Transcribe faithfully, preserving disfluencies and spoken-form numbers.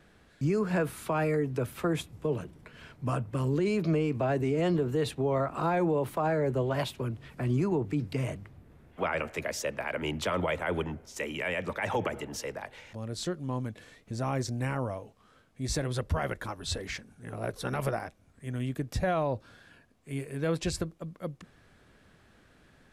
You have fired the first bullet, but believe me, by the end of this war, I will fire the last one, and you will be dead. Well, I don't think I said that. I mean, John White, I wouldn't say, I, look, I hope I didn't say that. Well, at a certain moment, his eyes narrow. He said it was a private conversation. You know, that's enough of that. You know, you could tell that was just a, a, a